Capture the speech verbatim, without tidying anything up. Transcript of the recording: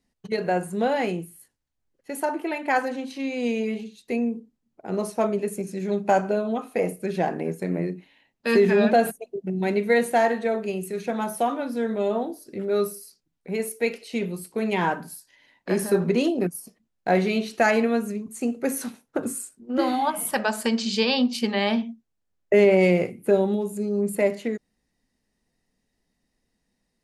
Dia das Mães, você sabe que lá em casa a gente, a gente tem a nossa família assim, se juntar dá uma festa já, né? Você, mas você junta Aham. assim, um aniversário de alguém, se eu chamar só meus irmãos e meus respectivos cunhados e Aham. sobrinhos, a gente tá aí umas vinte e cinco pessoas. Nossa, é bastante gente, né? É, estamos em sete